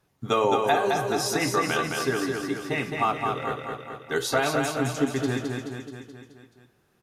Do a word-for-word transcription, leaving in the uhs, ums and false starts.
Though as the Sabermen series became popular, their silence contributed